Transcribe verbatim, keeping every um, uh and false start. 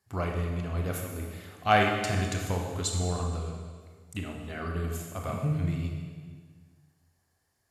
writing, you know, I definitely, I tended to focus more on the, you know, narrative about mm-hmm. me